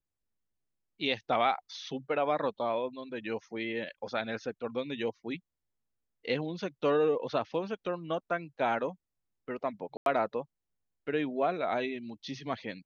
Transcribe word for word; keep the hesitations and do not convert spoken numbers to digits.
y estaba súper abarrotado donde yo fui, eh, o sea, en el sector donde yo fui. Es un sector, o sea, fue un sector no tan caro, pero tampoco barato, pero igual hay muchísima gente.